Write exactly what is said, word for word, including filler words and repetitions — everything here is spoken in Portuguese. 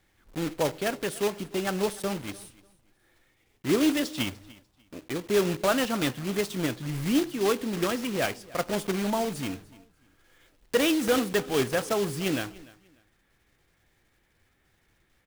com qualquer pessoa que tenha noção disso. Eu investi, eu tenho um planejamento de investimento de vinte e oito milhões de reais para construir uma usina. Três anos depois, essa usina